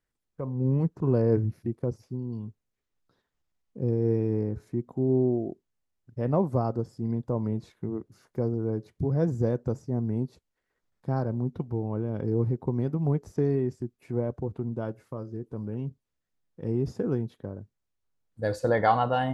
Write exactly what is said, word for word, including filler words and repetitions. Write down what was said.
Fica muito leve, fica assim, é, fico renovado assim mentalmente, fico- fica é, tipo reseta assim a mente. Cara, é muito bom. Olha, eu recomendo muito se, se tiver a oportunidade de fazer também. É excelente, cara. Deve ser legal nadar